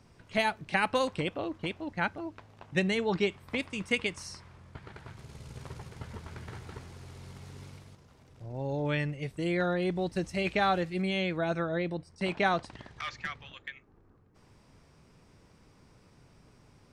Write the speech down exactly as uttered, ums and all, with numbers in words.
Cap, capo, capo, capo, capo, then they will get fifty tickets. Oh, and if they are able to take out, if M E A rather are able to take out... How's Capo looking?